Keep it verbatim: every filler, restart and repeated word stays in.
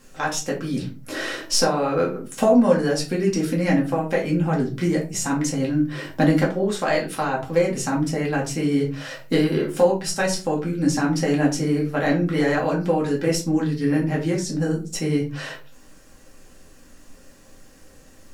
ret stabil. Så formålet er selvfølgelig definerende for, hvad indholdet bliver i samtalen. Men den kan bruges for alt fra private samtaler til øh, for, stressforebyggende samtaler, til hvordan bliver jeg onboardet bedst muligt i den her virksomhed, til